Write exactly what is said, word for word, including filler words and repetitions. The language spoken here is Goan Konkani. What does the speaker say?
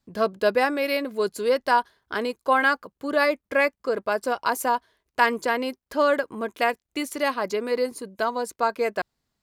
धबधब्या मेरेन वचूं येता आनी कोणाक पुराय ट्रेक करपाचो आसा तांच्यानी थर्ड म्हटल्यार तिसरे हाजे मेरेन सुद्दां वचपाक येता.